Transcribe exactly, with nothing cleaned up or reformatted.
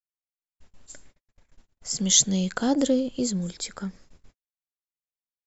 смешные кадры из мультика